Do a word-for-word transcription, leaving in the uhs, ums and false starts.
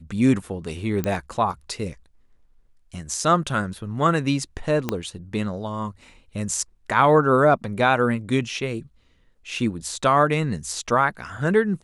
beautiful to hear that clock tick. And sometimes when one of these peddlers had been along and scoured her up and got her in good shape, she would start in and strike one hundred